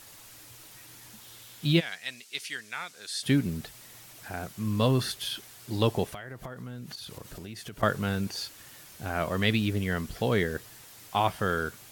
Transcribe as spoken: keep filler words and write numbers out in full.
Yeah, and if you're not a student, uh, most local fire departments or police departments, uh, or maybe even your employer, offer